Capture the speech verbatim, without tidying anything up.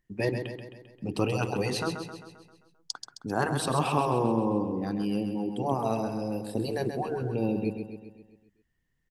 بان بطريقة كويسة. مش عارف بصراحة، يعني الموضوع آه، خلينا نقول